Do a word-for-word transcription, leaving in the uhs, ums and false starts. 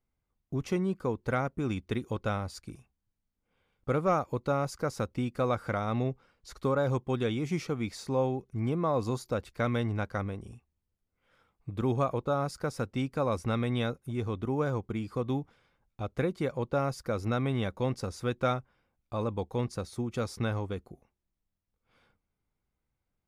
Učeníkov trápili tri otázky. Prvá otázka sa týkala chrámu, z ktorého podľa Ježišových slov nemal zostať kameň na kameni. Druhá otázka sa týkala znamenia jeho druhého príchodu a tretia otázka znamenia konca sveta alebo konca súčasného veku.